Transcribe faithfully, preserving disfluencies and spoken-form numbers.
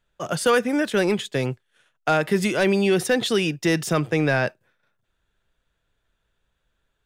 So I think that's really interesting because uh, you, I mean, you essentially did something that